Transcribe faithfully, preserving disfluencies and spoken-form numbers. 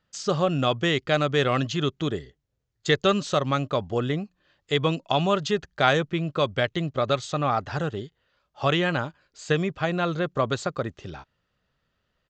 ଶହ ନବେ ଏକାନବେ ରଣଜୀ ଋତୁରେ ଚେତନ ଶର୍ମାଙ୍କ ବୋଲିଂ ଏବଂ ଅମରଜିତ୍ କାୟପୀଙ୍କ ବ୍ୟାଟିଂ ପ୍ରଦର୍ଶନ ଆଧାରରେ ହରିୟାଣା ସେମିଫାଇନାଲରେ ପ୍ରବେଶ କରିଥିଲା ।